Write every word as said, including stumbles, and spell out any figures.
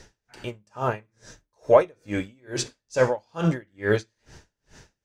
in time, quite a few years, several hundred years,